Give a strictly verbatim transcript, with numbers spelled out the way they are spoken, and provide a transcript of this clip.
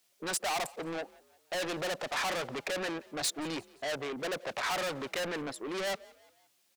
الناس تعرف انه هذه البلد تتحرك بكامل مسؤوليها، هذه البلد تتحرك بكامل مسؤوليها